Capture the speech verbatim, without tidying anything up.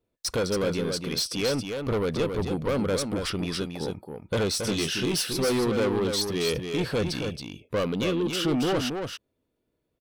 — сказал один из крестьян, проводя по губам распухшим языком. «Растелешись в свое удовольствие и ходи. По мне лучше мошь».